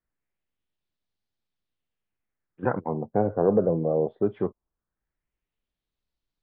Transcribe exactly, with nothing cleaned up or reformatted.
لا، ما هو المكنه الكهرباء لو ما وصلتش